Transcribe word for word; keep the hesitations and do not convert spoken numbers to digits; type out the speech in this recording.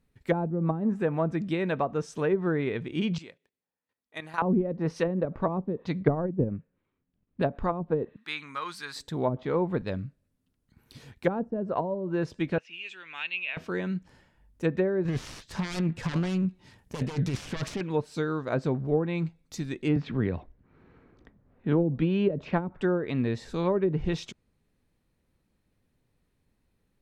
God reminds them once again about the slavery of Egypt and how he had to send a prophet to guard them, that prophet being Moses to watch over them. God says all of this because he is reminding Ephraim that there is a time coming that their destruction will serve as a warning to the Israel. It will be a chapter in the sordid history